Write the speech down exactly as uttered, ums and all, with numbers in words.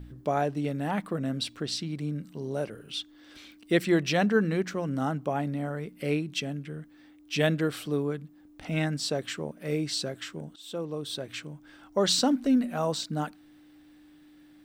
by the acronym's preceding letters. If you're gender-neutral, non-binary, agender, gender-fluid, pansexual, asexual, solosexual, or something else not